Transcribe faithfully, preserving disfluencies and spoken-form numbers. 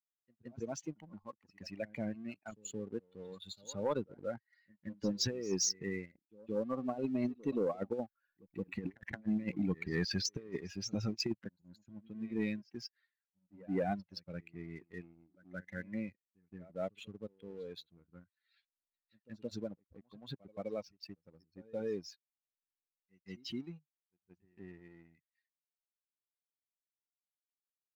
Entre más tiempo mejor, porque así la carne absorbe todos estos sabores, ¿verdad? Entonces, eh, yo normalmente lo hago, lo que es la carne y lo que es, este, es esta salsita con este montón de ingredientes un día antes para que el, la carne de verdad absorba todo esto, ¿verdad? Entonces, bueno, eh, ¿cómo se prepara la salsita? La salsita es eh, chile, eh,